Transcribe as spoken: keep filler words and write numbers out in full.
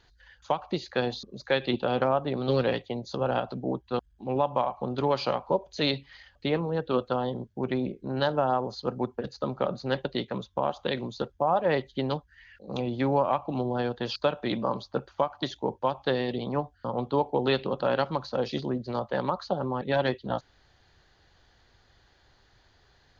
Faktiskais skaitītāja rādījuma norēķins varētu būt labāka un drošāka opcija tiem lietotājiem, kuri nevēlas varbūt pēc tam kādas nepatīkamas pārsteigumus ar pārēķinu, jo akumulējoties starpībām starp faktisko patēriņu un to, ko lietotāji ir apmaksājuši izlīdzinātajā maksājumā, jārēķinās